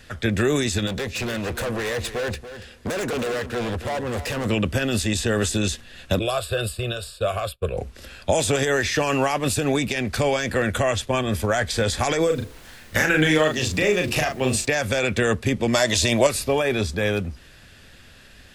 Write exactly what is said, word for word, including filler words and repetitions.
Doctor Drew, he's an addiction and recovery expert, medical director of the Department of Chemical Dependency Services at Los Encinas uh, Hospital. Also here is Sean Robinson, weekend co-anchor and correspondent for Access Hollywood. And in New York is David Kaplan, staff editor of People magazine. What's the latest, David?